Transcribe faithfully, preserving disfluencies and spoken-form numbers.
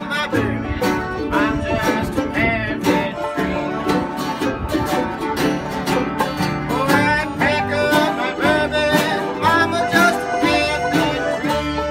My baby, I'm just a perfect dream. Oh, I pack up my bourbon, I'm just a perfect dream.